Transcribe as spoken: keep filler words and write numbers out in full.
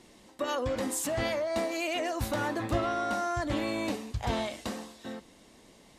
Boat and sail, find a bunny, ay.